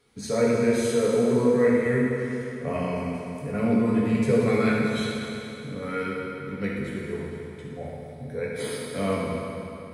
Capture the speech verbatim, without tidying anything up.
inside of this uh, overload right here. Um, and I won't go into details on that because uh, it'll make this video too long. Okay. Um,